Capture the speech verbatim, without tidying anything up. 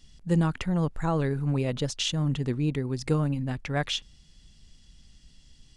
The nocturnal prowler whom we had just shown to the reader was going in that direction.